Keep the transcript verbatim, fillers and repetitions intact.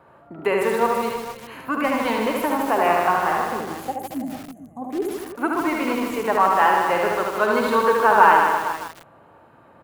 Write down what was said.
Dès aujourd'hui, vous gagnerez un excellent salaire horaire pour chaque semaine. En plus, vous pouvez bénéficier davantage dès votre premier jour de travail.